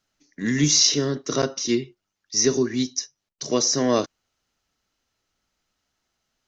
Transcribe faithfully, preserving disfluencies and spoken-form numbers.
Lucien Drapier, zéro huit, trois cents à